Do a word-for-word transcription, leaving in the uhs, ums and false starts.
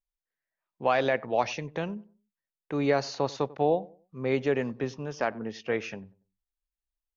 While at Washington, Tuiasosopo majored in business administration.